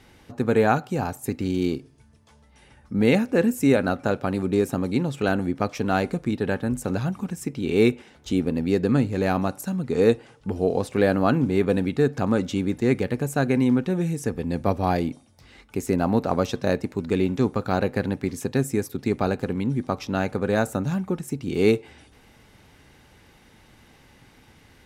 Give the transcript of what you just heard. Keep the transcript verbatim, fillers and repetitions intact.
මන්ත්‍රීවරයා කියා සිටී. මේ අතර සිය අනත්තල් පණිවුඩය සමගින් ඔස්ට්‍රේලියානු විපක්ෂ නායක පීටර් ඩටන් සඳහන් කොට සිටියේ ජීවන වියදම ඉහළ යාමත් සමග බොහෝ ඔස්ට්‍රේලියානුවන් මේ වන විට තම ජීවිතය ගැටකසා ගැනීමට වෙහෙස වන බවයි. කෙසේ නමුත් අවශ්‍යතා ඇති පුද්ගලයින්ට උපකාර කරන පිරිසට සිය ස්තුතිය පළ කරමින් විපක්ෂ නායකවරයා සඳහන් කොට සිටියේ